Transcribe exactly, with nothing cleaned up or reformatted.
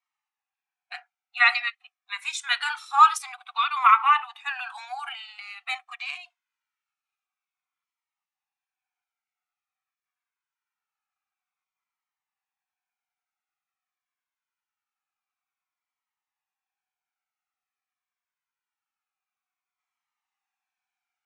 يعني ما فيش مجال خالص انكم تقعدوا مع بعض وتحلوا الامور اللي بينكم دي؟